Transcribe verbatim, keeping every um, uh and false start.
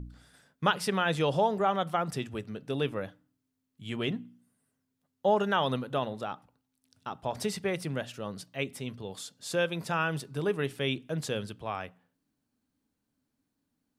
Maximise your home ground advantage with McDelivery. You in? Order now on the McDonald's app. At participating restaurants, eighteen plus. Serving times, delivery fee and terms apply.